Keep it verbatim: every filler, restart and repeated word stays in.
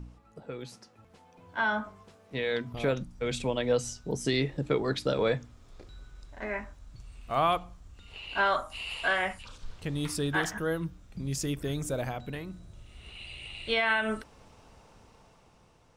the host. Oh. Here, try to host one, I guess. We'll see if it works that way. Okay. Oh. Oh. Uh, Can you see this, uh, Grim? Can you see things that are happening? Yeah, I'm...